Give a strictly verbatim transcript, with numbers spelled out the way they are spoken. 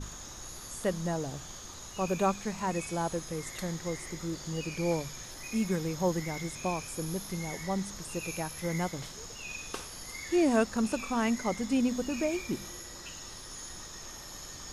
said Nello, while the doctor had his lathered face turned towards the group near the door, eagerly holding out his box and lifting out one specific after another. Here comes the crying contadini with her baby.